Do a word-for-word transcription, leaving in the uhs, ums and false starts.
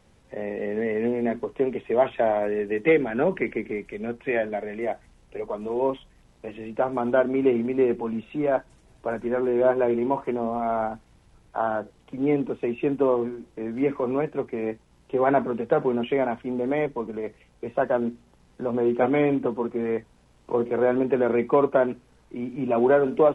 eh, en una cuestión que se vaya de, de tema, ¿no? Que, que, que, que no sea en la realidad. Pero cuando vos necesitas mandar miles y miles de policías para tirarle gas lacrimógeno a, a quinientos, seiscientos eh, viejos nuestros que, que van a protestar porque no llegan a fin de mes, porque le, le sacan los medicamentos, porque porque realmente le recortan y, y laburaron toda